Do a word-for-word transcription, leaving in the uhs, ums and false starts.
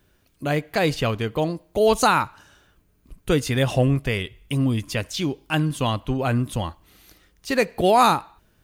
来介绍着讲古早对一个皇帝，因为食酒安怎拄安怎。这个歌啊，